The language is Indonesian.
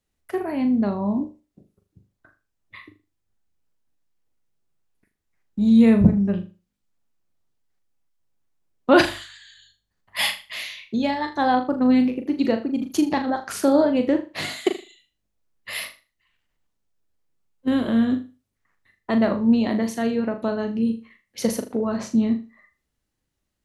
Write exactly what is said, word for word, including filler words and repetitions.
Keren dong. Iya bener. Iyalah kalau aku nemu yang kayak gitu juga aku jadi cinta bakso gitu. Heeh. Ada mie, ada sayur apalagi bisa sepuasnya.